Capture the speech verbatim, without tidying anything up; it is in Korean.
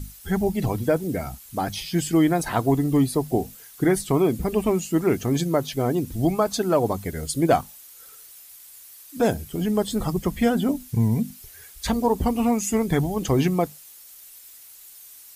회복이 더디다든가 마취 실수로 인한 사고 등도 있었고 그래서 저는 편도선 수술을 전신 마취가 아닌 부분 마취를 하고 받게 되었습니다. 네, 전신 마취는 가급적 피하죠. 음. 참고로 편도선 수술은 대부분 전신 마